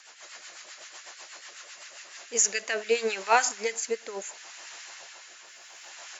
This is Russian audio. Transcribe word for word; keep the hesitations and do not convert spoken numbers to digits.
Изготовление ваз для цветов.